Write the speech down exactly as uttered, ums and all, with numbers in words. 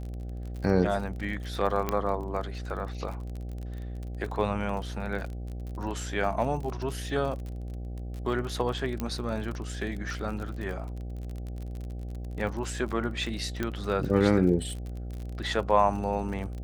Evet. Yani büyük zararlar aldılar iki tarafta. Ekonomi olsun, hele Rusya. Ama bu Rusya böyle bir savaşa girmesi bence Rusya'yı güçlendirdi ya. Ya Rusya böyle bir şey istiyordu zaten Öyle mi işte. diyorsun? Dışa bağımlı olmayayım.